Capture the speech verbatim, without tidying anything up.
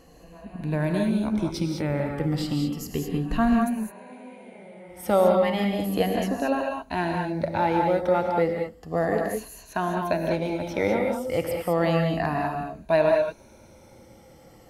learning, teaching the, the machine to speak in tongues. So my name is Jenna Sutala, and I work a lot with words, sounds and living materials, exploring uh, biology.